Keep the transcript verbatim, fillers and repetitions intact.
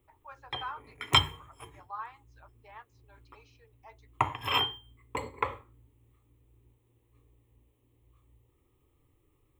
was a founding member of the Alliance of Dance Notation Educators.